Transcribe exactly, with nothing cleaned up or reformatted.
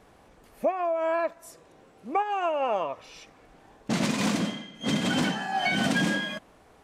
Vorwärts, Marsch!